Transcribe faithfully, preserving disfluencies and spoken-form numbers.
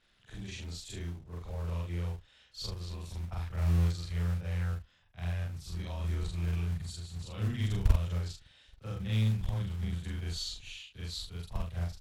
conditions to record audio, so there's some background noises here and there, and so the audio is a little inconsistent. So I really do apologise. The main point of me to do this sh- this this podcast